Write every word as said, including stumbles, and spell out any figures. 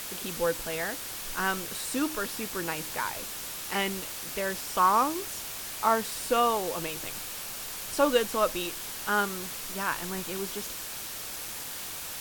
the keyboard player. Um, super, super nice guys. And their songs are so amazing. So good, so upbeat. Um, yeah, and like, it was just